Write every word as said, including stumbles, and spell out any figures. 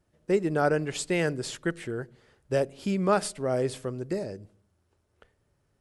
They did not understand the scripture that he must rise from the dead.